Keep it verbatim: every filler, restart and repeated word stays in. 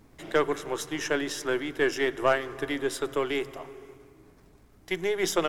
Kakor smo slišali, slavite že dvaintrideseto leto. Ti dnevi so